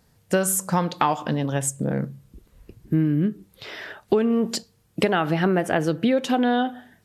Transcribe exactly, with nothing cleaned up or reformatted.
Das kommt auch in den Restmüll. Mhm. Und genau, wir haben jetzt also Biotonne,